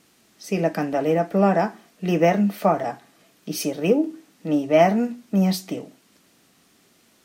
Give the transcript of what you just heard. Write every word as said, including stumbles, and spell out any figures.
Si la Candelera plora, l'hivern fora, i si riu, ni hivern ni estiu.